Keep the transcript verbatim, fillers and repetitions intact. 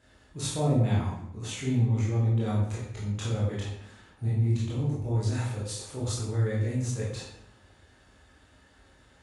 It was fine now. The stream was running down thick and turbid, and it needed all the boy's efforts to force the wherry against it.